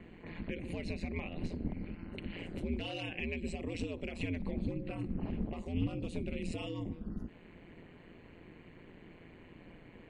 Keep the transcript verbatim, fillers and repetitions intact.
de las Fuerzas Armadas, fundada en el desarrollo de operaciones conjuntas bajo un mando centralizado